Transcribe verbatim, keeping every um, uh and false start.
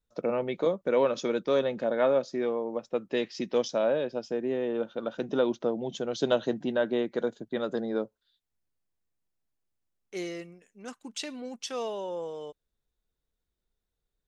gastronómico, pero bueno, sobre todo El Encargado ha sido bastante exitosa, ¿eh? Esa serie, la, la gente le ha gustado mucho. No sé en Argentina qué, qué recepción ha tenido. Eh, no escuché mucho